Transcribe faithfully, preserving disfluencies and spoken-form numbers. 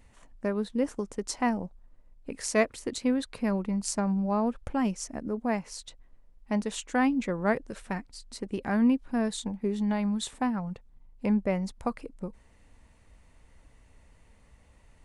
there was little to tell, except that he was killed in some wild place at the west, and a stranger wrote the fact to the only person whose name was found in Ben's pocketbook.